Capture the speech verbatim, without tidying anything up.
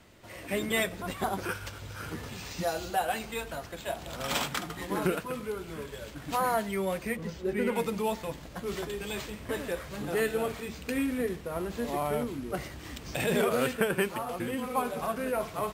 Häng med på det. Jag lär han inte veta, han ska köra. Fan Johan, kan du inte spela? Jag kunde fått en då så. Det är låter ju styr lite, annars är det så kul. Han vill bara styra.